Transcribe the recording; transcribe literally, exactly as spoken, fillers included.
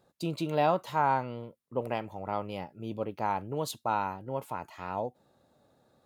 จริงๆแล้วทางโรงแรมของเราเนี่ยมีบริการนวดสปานวดฝ่าเท้า